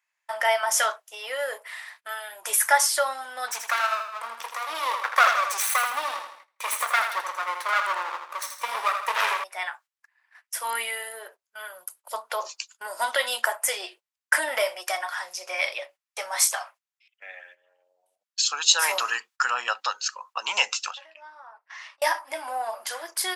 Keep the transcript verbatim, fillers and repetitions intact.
考えましょうっていう、うん、ディスカッションの時間を設けたり、あとは実際にテスト環境とかでトラブルを起こしてやってみるみたいな、そういう、うん、こと、もう本当にがっつり訓練みたいな感じでやってました。えー、それちなみにどれくらいやったんですか？あ、にねんって言ってましたね。いやでも常駐